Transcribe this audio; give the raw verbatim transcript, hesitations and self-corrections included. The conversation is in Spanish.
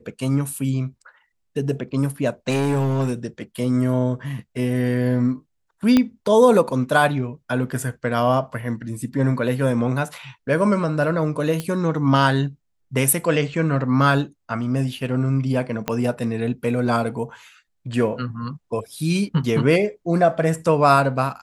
pequeño fui, desde pequeño fui ateo, desde pequeño eh, fui todo lo contrario a lo que se esperaba, pues en principio en un colegio de monjas. Luego me mandaron a un colegio normal. De ese colegio normal, a mí me dijeron un día que no podía tener el pelo largo. Yo Ujú. cogí, llevé una Presto Barba